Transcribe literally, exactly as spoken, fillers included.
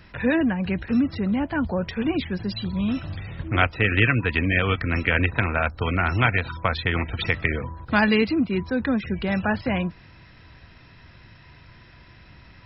Pernange permit to Natango to Lishusi. Not a little the network and anything like Dona, not a special to check you. My lady did so go to Gamba saying.